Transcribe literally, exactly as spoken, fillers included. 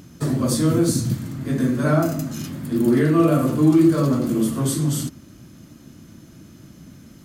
Ocupaciones que tendrá el gobierno de la República durante los próximos